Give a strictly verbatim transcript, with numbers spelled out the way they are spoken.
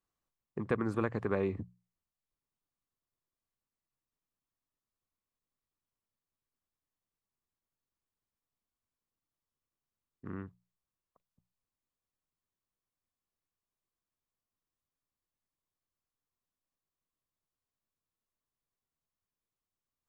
انت بالنسبة لك هتبقى ايه؟ مم.